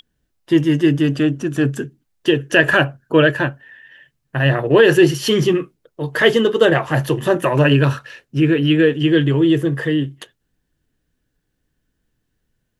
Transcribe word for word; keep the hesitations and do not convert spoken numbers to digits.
这这这这这这这这这再看过来看，哎呀，我也是心情，我开心的不得了，还总算找到一个一个一个一个刘医生可以。